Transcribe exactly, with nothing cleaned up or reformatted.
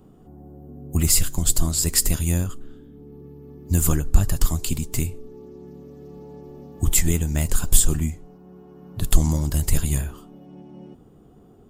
où les circonstances extérieures ne volent pas ta tranquillité, où tu es le maître absolu de ton monde intérieur.